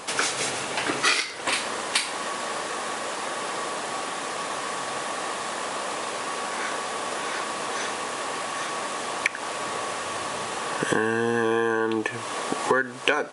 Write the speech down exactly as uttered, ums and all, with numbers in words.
And we're done.